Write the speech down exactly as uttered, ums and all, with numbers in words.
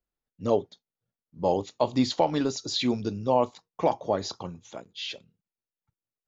Note, both of these formulas assume the north clockwise convention.